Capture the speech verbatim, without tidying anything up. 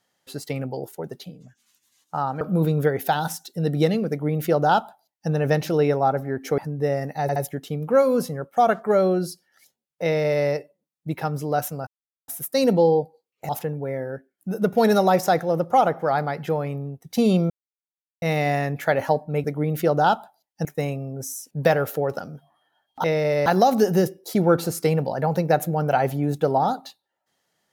sustainable for the team. Um, moving very fast in the beginning with a greenfield app, and then eventually a lot of your choice. And then as, as your team grows and your product grows, it becomes less and less sustainable, often where the, the point in the life cycle of the product where I might join the team and try to help make the greenfield app and things better for them. And I love the, the keyword sustainable. I don't think that's one that I've used a lot.